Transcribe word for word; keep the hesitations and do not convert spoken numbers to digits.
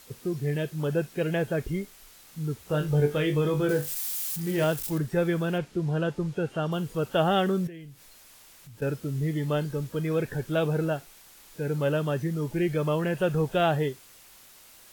तो घेण्यात मदत करण्यासाठी नुकसान भरपाई बरोबरच मी आज पुढच्या विमानात तुम्हाला तुमचं सामान स्वतः आणून देईन. जर तुम्ही विमान कंपनीवर खटला भरला तर मला माझी नोकरी गमावण्याचा धोका आहे.